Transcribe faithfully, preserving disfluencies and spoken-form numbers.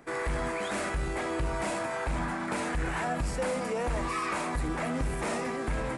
I have to say yes to anything.